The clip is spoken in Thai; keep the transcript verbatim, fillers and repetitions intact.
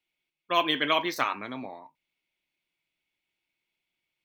รอบนี้เป็นรอบที่สามแล้วนะหมอ